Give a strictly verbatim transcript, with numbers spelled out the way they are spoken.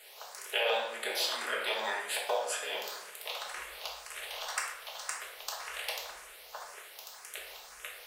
And we can see again the response here.